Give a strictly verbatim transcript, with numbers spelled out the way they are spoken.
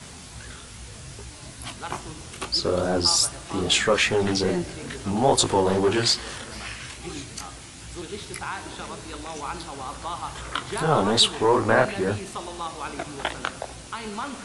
So it has the instructions in multiple languages. Oh, nice road map here.